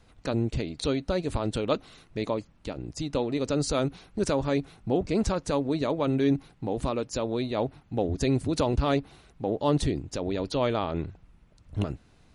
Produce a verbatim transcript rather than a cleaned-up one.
近期最低嘅犯罪率。美國人知道呢個真相，呢就係冇警察就會有混亂，冇法律就會有無政府狀態，冇安全就會有災難。